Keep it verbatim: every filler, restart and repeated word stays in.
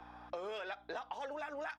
เออแล้วแล้วอ๋อรู้แล้วรู้แล้ว